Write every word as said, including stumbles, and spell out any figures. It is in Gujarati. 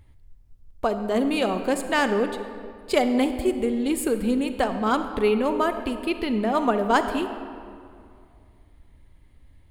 પંદરમી ઓગસ્ટના રોજ ચેન્નઈથી દિલ્હી સુધીની તમામ ટ્રેનોમાં ટિકિટ ન મળવાથી